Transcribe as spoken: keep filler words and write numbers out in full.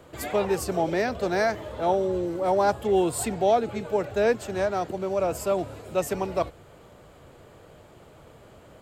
Participando desse momento, né? É um, é um ato simbólico importante, né? Na comemoração da Semana da